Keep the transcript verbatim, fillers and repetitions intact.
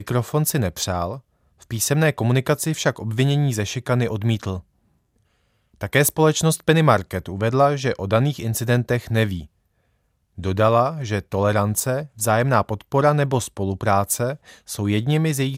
mikrofon si nepřál, v písemné komunikaci však obvinění ze šikany odmítl. Také společnost Penny Market uvedla, že o daných incidentech neví. Dodala, že tolerance, vzájemná podpora nebo spolupráce jsou jedněmi z jejich